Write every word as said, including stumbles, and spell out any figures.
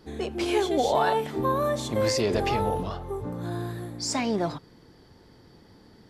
你骗我哎！你不是也在骗我吗？善意的谎